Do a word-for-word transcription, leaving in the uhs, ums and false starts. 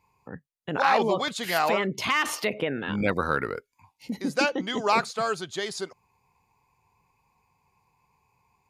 And wow, I look the witching hour. Fantastic in them. Never heard of it. Is that new Rockstar's adjacent?